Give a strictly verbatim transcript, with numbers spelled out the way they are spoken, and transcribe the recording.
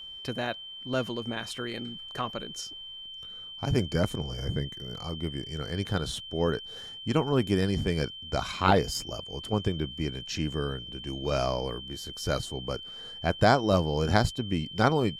to that level of mastery and competence? I think definitely. I think I'll give you, you know, any kind of sport, you don't really get anything at the highest level. It's one thing to be an achiever and to do well or be successful, but at that level, it has to be, not only